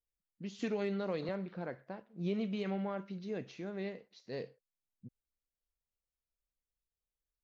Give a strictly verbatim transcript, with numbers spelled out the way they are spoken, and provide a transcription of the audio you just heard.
Bir sürü oyunlar oynayan bir karakter. Yeni bir MMORPG açıyor ve işte